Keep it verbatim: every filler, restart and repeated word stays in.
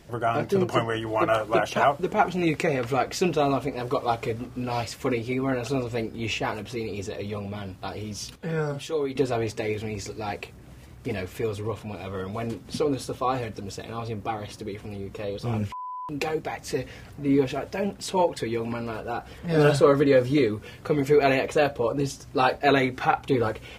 Ever gone to the point the, where you want to lash the, out? The Paps in the U K have, like, sometimes I think they've got, like, a nice, funny humour, and sometimes I think you shout at obscenities at a young man. Like, he's... Yeah. I'm sure he does have his days when he's, like, you know, feels rough and whatever, and when some of the stuff I heard them saying, I was embarrassed to be from the U K. It was like, mm. go back to the U S. Like, don't talk to a young man like that. Yeah. And then I saw a video of you coming through L A X airport, and this, like, L A Pap dude, like,